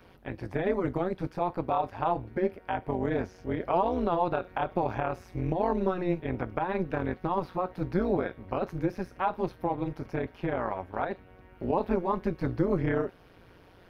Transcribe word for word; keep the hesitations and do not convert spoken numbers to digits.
And today we're going to talk about how big Apple is. We all know that Apple has more money in the bank than it knows what to do with, but this is Apple's problem to take care of, right? What we wanted to do here